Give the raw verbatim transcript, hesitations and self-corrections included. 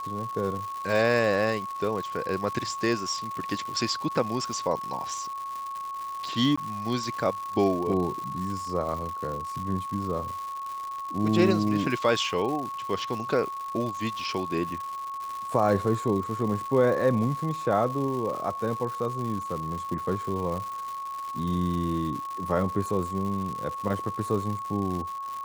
né, cara? É, é, então, é, tipo, é uma tristeza, assim, porque, tipo, você escuta a música e você fala, nossa, que música boa. Pô, bizarro, cara, simplesmente bizarro. O, o Jaden Smith, ele faz show? Tipo, acho que eu nunca ouvi de show dele. Faz, faz show, faz show, mas, tipo, é, é muito nichado até para os Estados Unidos, sabe? Mas, tipo, ele faz show lá. E vai um pessoalzinho, é mais pra pessoalzinho, tipo,